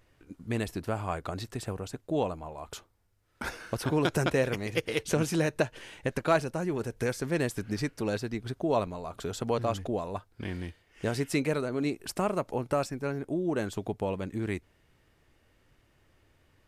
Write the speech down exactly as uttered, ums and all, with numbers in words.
menestyt vähän aikaa, niin sitten seuraa se kuolemanlaakso. Oletko kuullut tämän termin? Se on silleen, että, että kai sä tajuut, että jos sä menestyt, niin sitten tulee se, niin se kuolemanlaakso, jossa voi taas niin, kuolla. Niin, niin. Ja sitten siinä kerrotaan, niin startup on taas niin tällainen uuden sukupolven yritys.